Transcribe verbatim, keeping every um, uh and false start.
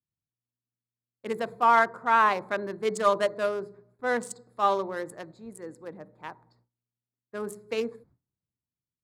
It is a far cry from the vigil that those first followers of Jesus would have kept, those faithful